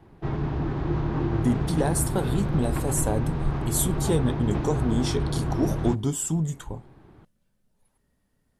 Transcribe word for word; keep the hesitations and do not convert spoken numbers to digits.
Des pilastres rythment la façade et soutiennent une corniche qui court au-dessous du toit.